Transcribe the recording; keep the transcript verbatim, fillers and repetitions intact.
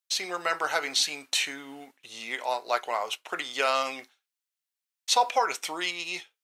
seem to remember having seen two, year, like when I was pretty young. Saw part of three